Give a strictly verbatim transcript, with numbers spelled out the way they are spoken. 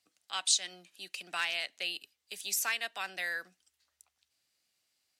option, you can buy it. They, if you sign up on their